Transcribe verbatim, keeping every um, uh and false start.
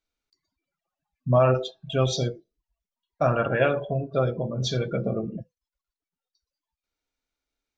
Marc Joseph a la Real Junta de Comercio de Cataluña.